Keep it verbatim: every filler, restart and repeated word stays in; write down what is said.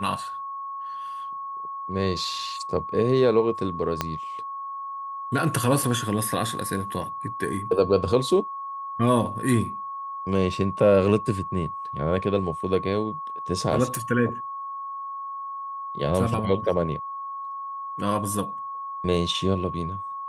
خلاص. ماشي، طب ايه هي لغة البرازيل؟ لا انت خلاص يا باشا، خلصت العشر اسئله بتوعك، انت ايه؟ كده بجد خلصوا؟ اه ايه. ماشي، انت غلطت في اتنين، يعني انا كده المفروض اجاوب تسعة غلطت في اسئلة. ثلاثه. يعني انا المفروض سبعه اجاوب ونص. تمانية. اه بالظبط. ماشي، يلا بينا.